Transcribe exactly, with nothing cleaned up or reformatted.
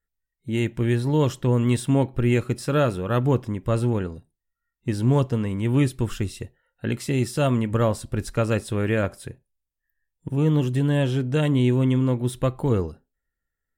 Ей повезло, что он не смог приехать сразу, работа не позволила. Измотанный, не выспавшийся, Алексей и сам не брался предсказать свою реакцию. Вынужденное ожидание его немного успокоило.